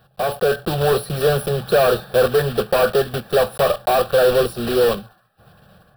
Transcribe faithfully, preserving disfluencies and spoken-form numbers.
After two more seasons in charge, Herbin departed the club for arch-rivals Lyon.